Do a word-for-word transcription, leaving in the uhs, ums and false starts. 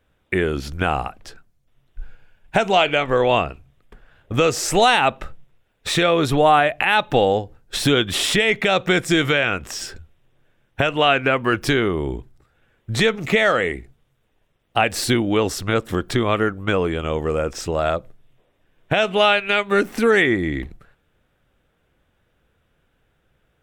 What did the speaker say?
is not. Headline number one. The slap shows why Apple should shake up its events. Headline number two. Jim Carrey. I'd sue Will Smith for two hundred million dollars over that slap. Headline number three.